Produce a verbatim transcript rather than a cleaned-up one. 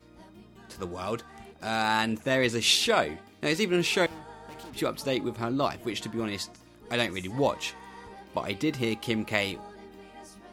to the world, and there is a show. Now, there's even a show that keeps you up to date with her life, which, to be honest, I don't really watch. But I did hear Kim K